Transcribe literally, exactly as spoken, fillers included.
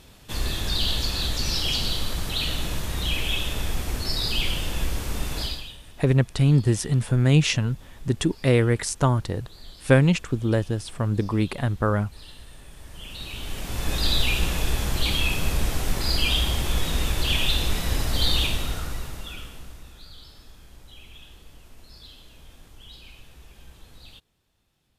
Having obtained this information, the two Eireks started, furnished with letters from the Greek emperor.